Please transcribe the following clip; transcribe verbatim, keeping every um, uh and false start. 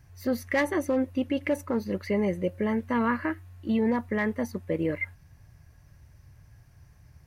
Sus casas son típicas construcciones de planta baja y una planta superior.